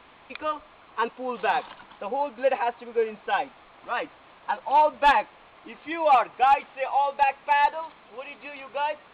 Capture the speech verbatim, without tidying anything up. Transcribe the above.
Vehicle and full bag. The whole blade has to be going inside, right? And all bag. If you are guys say all back paddle, what do you do, you guys?